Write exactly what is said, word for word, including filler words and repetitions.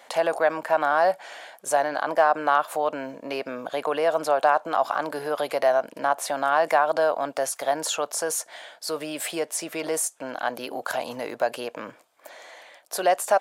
Telegram-Kanal. Seinen Angaben nach wurden neben regulären Soldaten auch Angehörige der Nationalgarde und des Grenzschutzes sowie vier Zivilisten an die Ukraine übergeben. Zuletzt hat